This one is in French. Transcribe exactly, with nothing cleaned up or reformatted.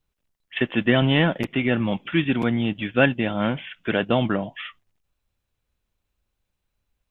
Cette dernière est également plus éloignée du Val d'Hérens que la Dent blanche.